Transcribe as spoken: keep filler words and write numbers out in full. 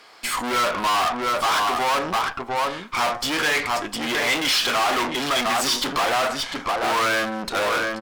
früher immer früher wach geworden, wach geworden, hab direkt hab die Handystrahlung in mein Gesicht geballert, sich geballert und, äh,